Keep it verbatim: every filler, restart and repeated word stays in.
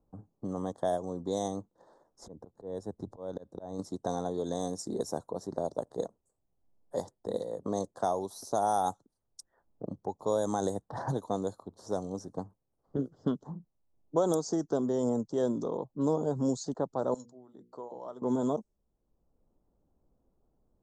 no me cae muy bien. Siento que ese tipo de letras incitan a la violencia y esas cosas, y la verdad que este me causa un poco de malestar cuando escucho esa música. Bueno, sí, también entiendo. No es música para un público algo menor,